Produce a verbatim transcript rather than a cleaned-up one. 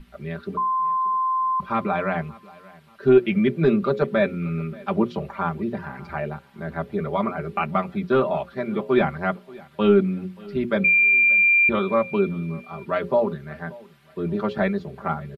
แบบนี้คือภาพร้ายแรงคืออีกนิดนึงก็จะเป็นอาวุธสงครามที่ทหารใช้ละนะครับเพียงแต่ว่ามันอาจจะตัดบางฟีเจอร์ออกเช่นยกตัวอย่างนะครับปืนที่เป็นที่เราเรียกว่าปืนไรเฟิลเนี่ยนะฮะปืนที่เขาใช้ในสงครามเนี่ย